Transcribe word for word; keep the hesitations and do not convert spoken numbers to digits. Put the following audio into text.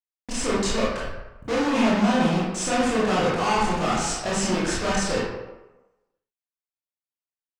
So took. When we had money, Cypher got it off of us, as he expressed it.